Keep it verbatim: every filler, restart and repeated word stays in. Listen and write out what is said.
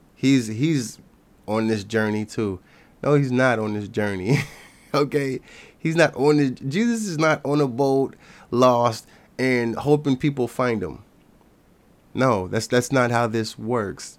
He's he's on this journey too. No, he's not on this journey. Okay? He's not on this. Jesus is not on a boat, lost, and hoping people find him. No, that's that's not how this works.